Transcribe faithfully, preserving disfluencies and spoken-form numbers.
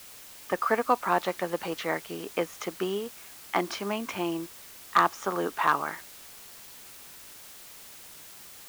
The critical project of the patriarchy is to be and to maintain absolute power.